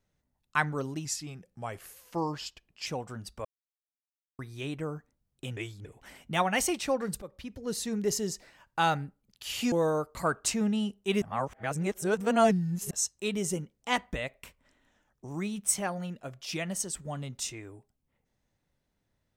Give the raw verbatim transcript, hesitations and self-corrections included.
I'm releasing my first children's book, Creator in You. Now, when I say children's book, people assume this is um, cute or cartoony. It is, it is an epic retelling of Genesis one and two